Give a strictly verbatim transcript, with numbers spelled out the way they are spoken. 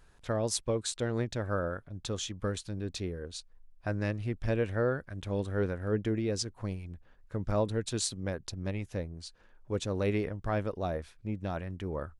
Charles spoke sternly to her until she burst into tears, and then he petted her and told her that her duty as a queen compelled her to submit to many things which a lady in private life need not endure.